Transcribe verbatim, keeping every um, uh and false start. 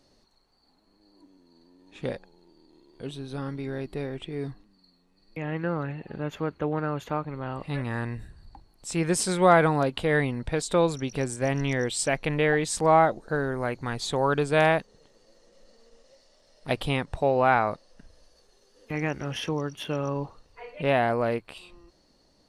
Shit. There's a zombie right there, too. Yeah, I know. That's what the one I was talking about. Hang on. See, this is why I don't like carrying pistols, because then your secondary slot, where, like, my sword is at, I can't pull out. I got no sword, so... Yeah, like...